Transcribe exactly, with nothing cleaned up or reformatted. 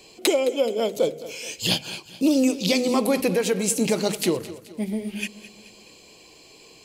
Я, ну, не, я не могу это даже объяснить как актер.